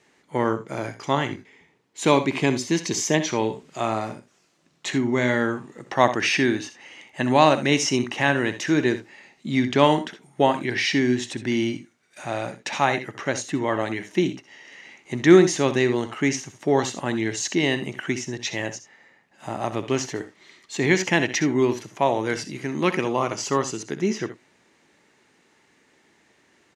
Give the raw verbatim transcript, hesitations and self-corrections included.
or uh, climb. So it becomes just essential uh, to wear proper shoes. And while it may seem counterintuitive, you don't want your shoes to be uh, tight or pressed too hard on your feet. In doing so, they will increase the force on your skin, increasing the chance uh, of a blister. So here's kind of two rules to follow. There's, you can look at a lot of sources, but these are